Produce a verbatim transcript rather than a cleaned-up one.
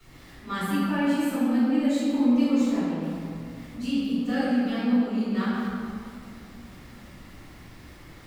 मासिक पाळीशी संबंधित अशी कोणती गोष्ट आहे जी इतर दिव्यांग मुलींना